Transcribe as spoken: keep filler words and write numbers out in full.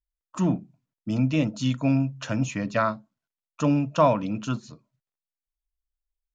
注：明电机工程学家钟兆琳之子。